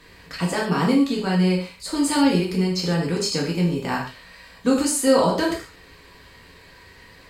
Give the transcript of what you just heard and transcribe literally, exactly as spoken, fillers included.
가장 많은 기관에 손상을 일으키는 질환으로 지적이 됩니다. 루푸스 어떤 특